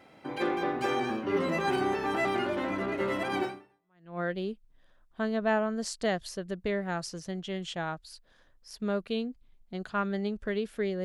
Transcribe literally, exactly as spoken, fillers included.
Minority hung about on the steps of the beer houses and gin shops, smoking and commenting pretty freely